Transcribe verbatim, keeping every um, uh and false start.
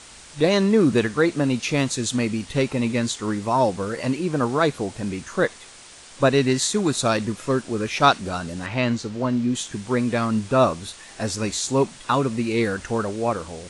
Dan knew that a great many chances may be taken against a revolver, and even a rifle can be tricked, but it is suicide to flirt with a shotgun in the hands of one used to bring down doves as they sloped out of the air toward a waterhole.